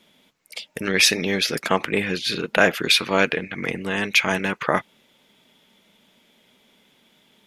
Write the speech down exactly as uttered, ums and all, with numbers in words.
In recent years, the company has diversified into mainland China proper.